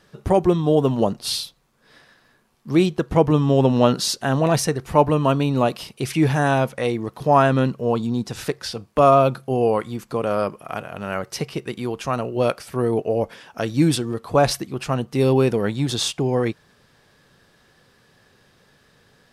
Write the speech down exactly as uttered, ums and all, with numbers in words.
The problem more than once. Read the problem more than once. And when I say the problem, I mean like if you have a requirement or you need to fix a bug or you've got a, I don't know, a ticket that you're trying to work through or a user request that you're trying to deal with or a user story.